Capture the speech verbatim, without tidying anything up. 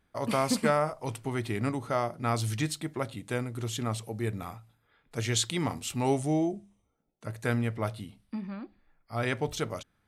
Otázka, odpověď je jednoduchá. Nás vždycky platí ten, kdo si nás objedná. Takže s kým mám smlouvu, tak ten mě platí. Mm-hmm. Ale je potřeba.